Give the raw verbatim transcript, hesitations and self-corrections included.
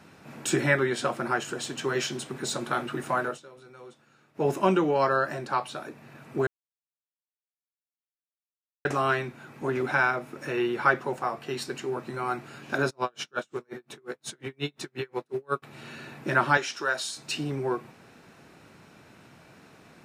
to handle yourself in high stress situations, because sometimes we find ourselves in those both underwater and topside, where line where you have a high profile case that you're working on that has a lot of stress related to it. So you need to be able to work in a high stress teamwork